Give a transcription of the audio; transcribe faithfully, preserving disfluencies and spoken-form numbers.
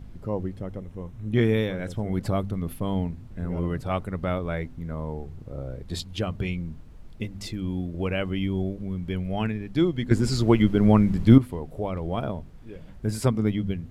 Call we talked on the phone. Yeah, yeah, yeah. That's when we talked on the phone, and we were talking about like you know uh, just jumping into whatever you've been wanting to do, because this is what you've been wanting to do for quite a while. Yeah, this is something that you've been